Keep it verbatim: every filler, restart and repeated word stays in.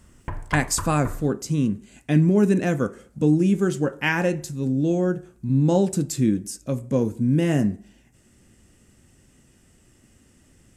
Acts five fourteen, and more than ever, believers were added to the Lord, multitudes of both men